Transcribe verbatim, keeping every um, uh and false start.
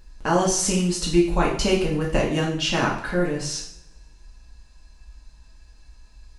Alice seems to be quite taken with that young chap, Curtis.